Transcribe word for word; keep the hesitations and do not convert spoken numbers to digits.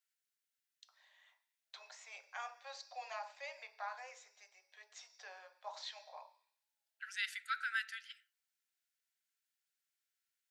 Donc c'est un peu ce qu'on a fait, mais pareil, c'était des petites euh, portions, quoi. Vous avez fait quoi comme atelier?